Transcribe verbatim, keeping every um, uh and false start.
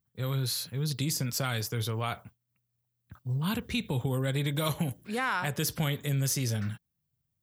it was it was decent size. There's a lot, a lot of people who are ready to go. Yeah. At this point in the season.